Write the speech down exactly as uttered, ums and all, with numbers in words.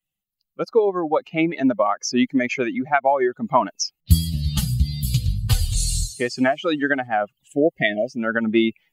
Let's go over what came in the box so you can make sure that you have all your components. Okay, so naturally you're going to have four panels, and they're going to be